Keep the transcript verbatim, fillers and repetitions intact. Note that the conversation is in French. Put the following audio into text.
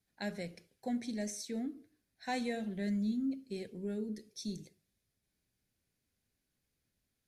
avec compilation, Higher Learning et Road Kill.